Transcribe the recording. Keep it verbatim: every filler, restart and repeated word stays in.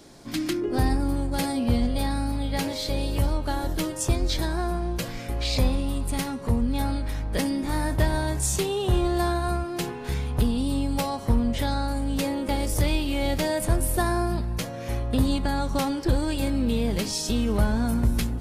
弯弯月亮让谁有高度牵肠，谁家姑娘等他的凄凉，一抹红妆掩盖岁月的沧桑，一把黄土湮灭了希望。